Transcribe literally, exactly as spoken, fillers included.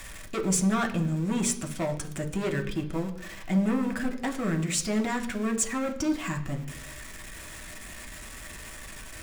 It was not in the least the fault of the theater people, and no one could ever understand afterwards how it did happen.